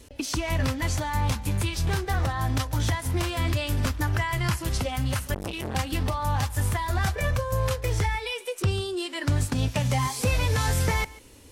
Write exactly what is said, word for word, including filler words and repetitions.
Пещеру нашла, детишкам дала, но ужасный олень тут направил свой член. Я схватила его, отсосала в рагу, бежали с детьми, не вернусь никогда.